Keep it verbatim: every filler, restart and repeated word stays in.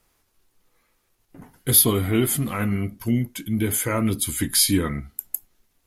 Es soll helfen, einen Punkt in der Ferne zu fixieren.